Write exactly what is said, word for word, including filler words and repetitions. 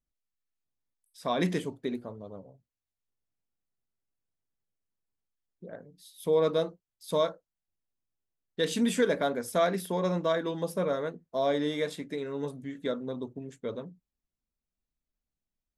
Salih de çok delikanlı adam ama. Yani sonradan so ya şimdi şöyle kanka, Salih sonradan dahil olmasına rağmen aileye gerçekten inanılmaz büyük yardımlar dokunmuş bir adam.